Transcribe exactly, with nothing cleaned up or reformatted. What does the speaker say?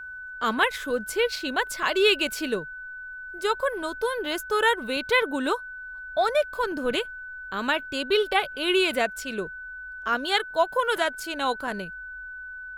আমার সহ্যের সীমা ছাড়িয়ে গেছিল যখন নতুন রেস্তোরাঁর ওয়েটারগুলো অনেকক্ষণ ধরে আমার টেবিলটা এড়িয়ে যাচ্ছিল। আমি আর কখনো যাচ্ছি না ওখানে।